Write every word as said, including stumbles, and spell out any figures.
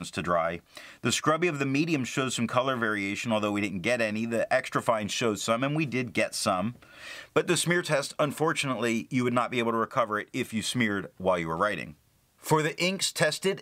to dry. The scrubby of the medium shows some color variation, although we didn't get any. The extra fine shows some, and we did get some. But the smear test, unfortunately, you would not be able to recover it if you smeared while you were writing. For the inks tested,